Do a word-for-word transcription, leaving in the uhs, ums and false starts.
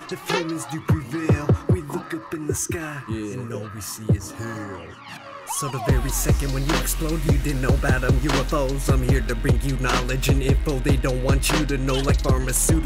The feelings do prevail. We look up in the sky, yeah, and all we see is hell. So the very second when you explode, you didn't know about them U F Os. I'm here to bring you knowledge and info they don't want you to know, like pharmaceuticals.